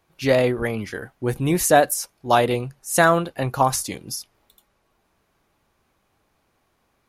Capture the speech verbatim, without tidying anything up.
J. Ranger, with new sets, lighting, sound and costumes.